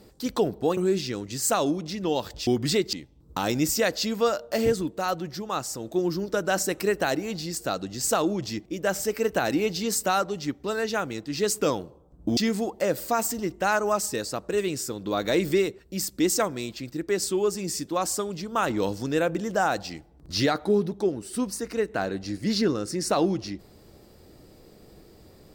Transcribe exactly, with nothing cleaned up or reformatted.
que compõem a região de saúde norte. O objetivo. A iniciativa é resultado de uma ação conjunta da Secretaria de Estado de Saúde e da Secretaria de Estado de Planejamento e Gestão. O objetivo é facilitar o acesso à prevenção do H I V, especialmente entre pessoas em situação de maior vulnerabilidade. De acordo com o subsecretário de Vigilância em Saúde,